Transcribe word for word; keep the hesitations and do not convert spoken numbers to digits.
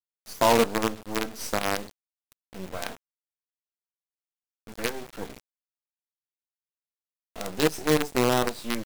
solid rosewood side and wax. Very pretty. Uh, this is the loudest you